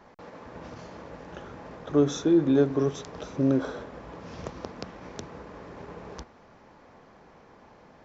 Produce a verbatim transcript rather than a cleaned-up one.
трусы для грустных